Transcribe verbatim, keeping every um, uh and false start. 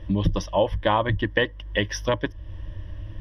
Muss das Aufgabegepäck extra bezahlt werden?